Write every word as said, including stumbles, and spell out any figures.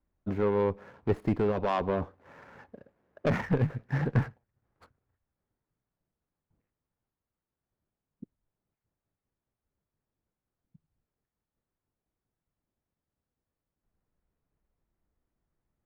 Gio vestito da papa.